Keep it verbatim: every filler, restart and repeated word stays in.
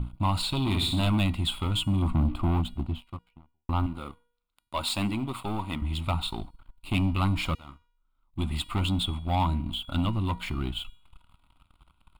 Marsilius now made his first movement towards the destruction of Orlando, by sending before him his vassal, King Blanchardin, with his presents of wines and other luxuries.